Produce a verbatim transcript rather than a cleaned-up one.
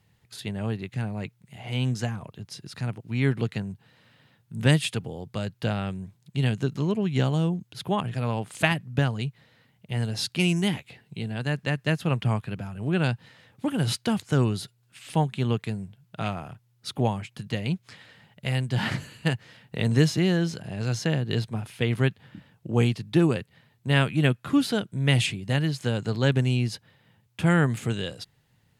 You know, it, it kind of like hangs out. It's it's kind of a weird looking vegetable, but um, you know, the, the little yellow squash got a little fat belly and then a skinny neck. You know, that that that's what I'm talking about. And we're gonna we're gonna stuff those funky looking uh, squash today. And uh, and this is, as I said, is my favorite way to do it. Now, you know, kusa meshi, that is the, the Lebanese term for this.